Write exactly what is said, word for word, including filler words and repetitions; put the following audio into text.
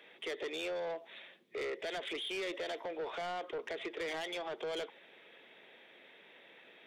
que ha tenido eh, tan afligida y tan acongojada por casi tres años a toda la